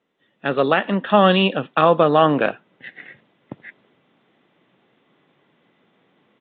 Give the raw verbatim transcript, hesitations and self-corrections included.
as a Latin colony of Alba Longa.